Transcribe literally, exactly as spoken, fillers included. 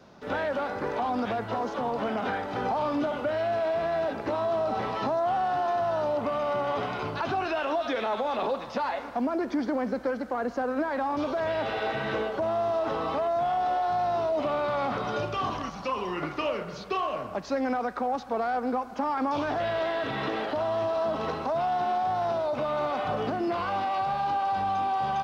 Baby, on the bedpost overnight, on the bedpost over. I told you that I loved you and I want to hold you tight. On Monday, Tuesday, Wednesday, Thursday, Friday, Saturday night, on the bedpost over. A dollar is a dollar and a dime is a dime. I'd sing another course, but I haven't got time on the head post over.